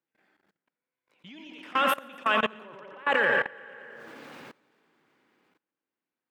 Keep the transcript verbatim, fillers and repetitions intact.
You need to constantly climb the corporate ladder.